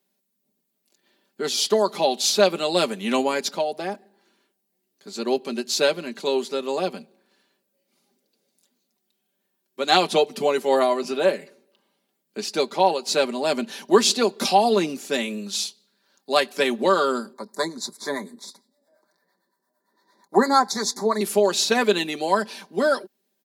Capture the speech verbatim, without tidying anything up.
There's a store called seven eleven. You know why it's called that? Because it opened at seven and closed at eleven. But now it's open twenty-four hours a day. They still call it seven eleven. We're still calling things like they were, but things have changed. We're not just twenty-four seven anymore. We're